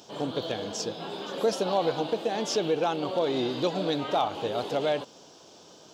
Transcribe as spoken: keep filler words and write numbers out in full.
competenze. Queste nuove competenze verranno poi documentate attraverso